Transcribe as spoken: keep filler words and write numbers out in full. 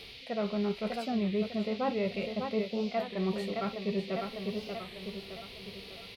Keskerakonna fraktsiooni liikmed ei varjagi, et ei kuulu kättemaksuga, kirjutab.